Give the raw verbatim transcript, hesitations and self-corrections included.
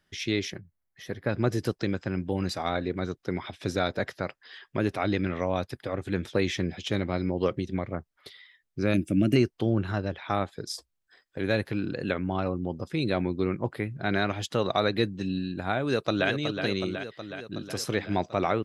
negotiation. الشركات ما تعطي مثلا بونس عالي، ما تعطي محفزات اكثر، ما تعلي من الرواتب. تعرف الانفليشن، حكينا بهذا الموضوع مئة مره زين، فما دا يعطون هذا الحافز. فلذلك العمال والموظفين قاموا يقولون اوكي انا راح اشتغل على قد الهاي، واذا طلعني يعطيني التصريح مال طلعه